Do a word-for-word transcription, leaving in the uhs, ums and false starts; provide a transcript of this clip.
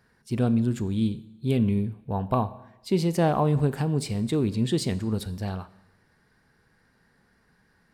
极端民族主义、厌女、网暴，这些在奥运会开幕前就已经是显著的存在了。